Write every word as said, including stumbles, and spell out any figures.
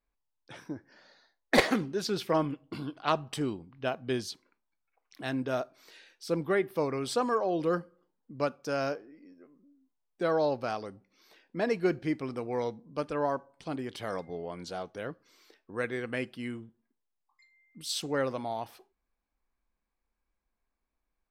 This is from obtu dot biz, and uh, some great photos. Some are older, but uh, they're all valid. Many good people in the world, but there are plenty of terrible ones out there, ready to make you swear them off.